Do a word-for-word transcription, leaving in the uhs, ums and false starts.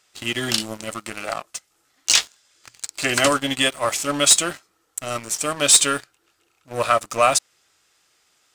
heater and you will never get it out. Okay, now we're going to get our thermistor. Um, the thermistor will have a glass